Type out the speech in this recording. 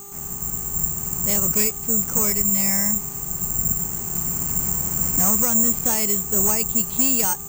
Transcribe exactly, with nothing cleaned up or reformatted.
They have a great food court in there. Now over on this side is the Waikiki Yacht